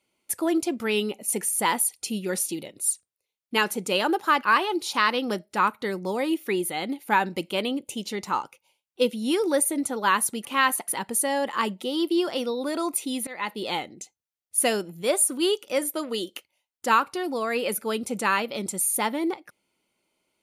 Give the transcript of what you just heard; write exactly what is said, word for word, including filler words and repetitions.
It's going to bring success to your students. Now, today on the pod, I am chatting with Doctor Lori Friesen from Beginning Teacher Talk. If you listened to last week's episode, I gave you a little teaser at the end. So this week is the week. Doctor Lori is going to dive into seven